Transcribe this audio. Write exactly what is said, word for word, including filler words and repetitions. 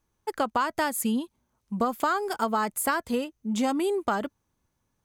કપાતા સિંહ બફાંગ અવાજ સાથે જમીન પર